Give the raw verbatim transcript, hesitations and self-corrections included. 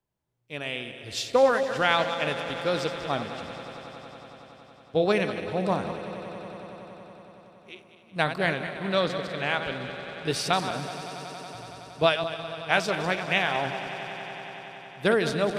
in a historic drought, and it's because of climate change. Well, wait a minute, hold on. Now, granted, who knows what's going to happen this summer, but as of right now, there is no